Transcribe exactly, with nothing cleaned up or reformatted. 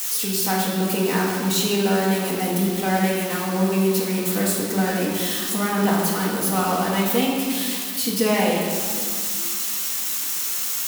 So we started looking at machine learning and then deep learning, and now we're moving into reinforcement learning around that time as well. And I think today